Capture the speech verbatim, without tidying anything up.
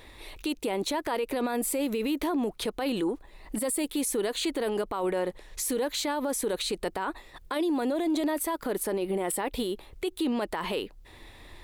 की त्यांच्या कार्यक्रमांचे विविध मुख्य पैलू जसे की सुरक्षित रंग पावडर, सुरक्षा व सुरक्षितता आणि मनोरंजनाचा खर्च निघण्यासाठी ती किंमत आहे.